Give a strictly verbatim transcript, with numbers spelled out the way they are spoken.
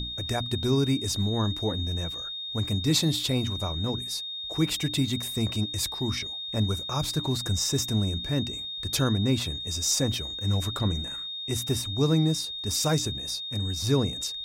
adaptability is more important than ever. When conditions change without notice, quick strategic thinking is crucial. And with obstacles consistently impending, determination is essential in overcoming them. It's this willingness, decisiveness, and resilience